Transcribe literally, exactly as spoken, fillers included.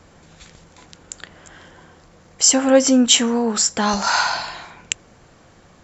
все вроде ничего устал